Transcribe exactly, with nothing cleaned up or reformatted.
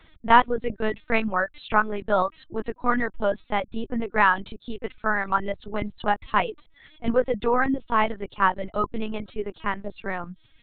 That was a good framework, strongly built, with a corner post set deep in the ground to keep it firm on this windswept height, and with a door in the side of the cabin opening into the canvas room.